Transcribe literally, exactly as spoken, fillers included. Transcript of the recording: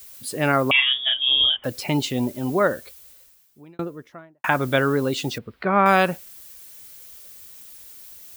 in our life, attention and work. We know that we're trying to have a better relationship with God.